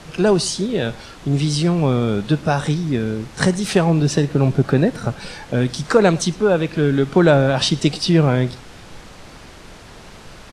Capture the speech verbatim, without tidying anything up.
Là aussi, euh, une vision euh, de Paris euh, très différente de celle que l'on peut connaître, euh, qui colle un petit peu avec le, le pôle architecture hein,